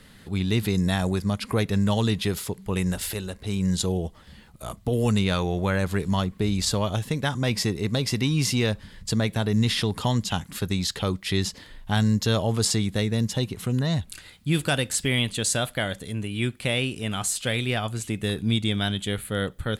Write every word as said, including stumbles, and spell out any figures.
we live in now with much greater knowledge of football in the Philippines or uh, Borneo or wherever it might be. So I think that makes it it makes it easier to make that initial contact for these coaches, and uh, obviously they then take it from there. You've got experience yourself, Gareth, in the U K, in Australia, obviously the media manager for Perth